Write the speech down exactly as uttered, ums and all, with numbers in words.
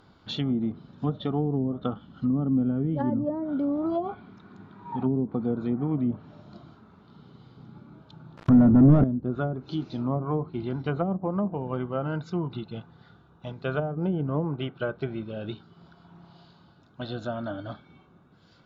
شوي دي اوس چې ورو ورو ورته نور ملاویږي نو ورو ورو په ګرځېدو دي ولا د نور انتظار کی چې نور روخي انتظار خو نه خو غریبانان څه وکړي که انتظار نه وي نو هم دی پراته دي دا دي جزانا نه